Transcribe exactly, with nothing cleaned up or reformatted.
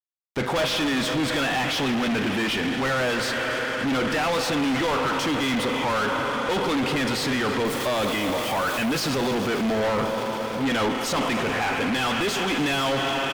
The question is who's going to actually win the division. Whereas, you know, Dallas and New York are two games apart. Oakland and Kansas City are both a game apart. And this is a little bit more, you know, something could happen. Now, this week now,